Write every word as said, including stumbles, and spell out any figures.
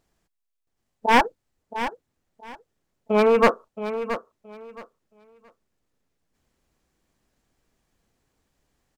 نعم. نعم. نعم. يعني ب... يعني ب... يعني ب... يعني ب...